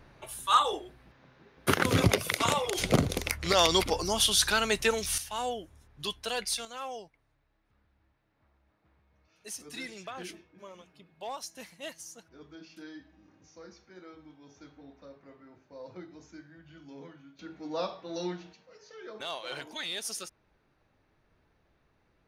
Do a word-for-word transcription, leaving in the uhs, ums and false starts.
Um foul? Um foul? Não, não pode. Nossa, os caras meteram um foul do tradicional. Esse trilho deixei... embaixo, mano, que bosta é essa? Eu deixei só esperando você voltar pra ver o foul e você viu de longe, tipo, lá longe, tipo, isso aí é um Não, foul. Eu reconheço essa